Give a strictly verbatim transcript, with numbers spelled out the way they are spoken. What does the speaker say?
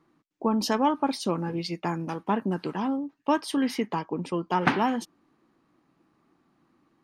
Qualsevol persona visitant del parc natural pot sol·licitar consultar el pla de